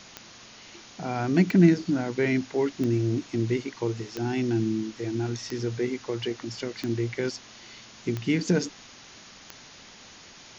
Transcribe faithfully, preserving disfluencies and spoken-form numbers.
Uh, mechanisms are very important in, in vehicle design and the analysis of vehicle reconstruction because it gives us